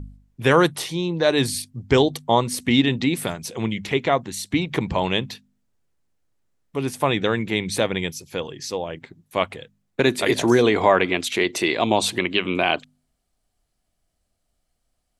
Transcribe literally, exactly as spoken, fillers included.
they're a team that is built on speed and defense. And when you take out the speed component, but it's funny, they're in game seven against the Phillies. So, like, fuck it. But it's I it's guess. really hard against J T. I'm also going to give him that.